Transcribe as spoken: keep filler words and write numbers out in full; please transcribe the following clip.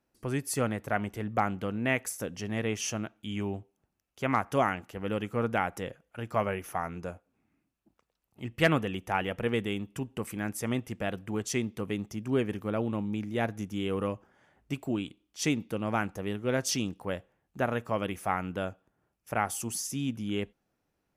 disposizione tramite il bando Next Generation E U, chiamato anche, ve lo ricordate, Recovery Fund. Il piano dell'Italia prevede in tutto finanziamenti per duecentoventidue virgola uno miliardi di euro, di cui centonovanta virgola cinque dal Recovery Fund, fra sussidi e